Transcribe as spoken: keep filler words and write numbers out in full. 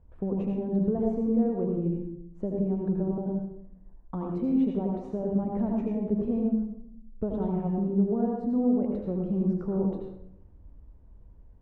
Fortune and a blessing go with you, said the younger brother. I too should like to serve my country and the king, but I have neither words nor wit for a king's court.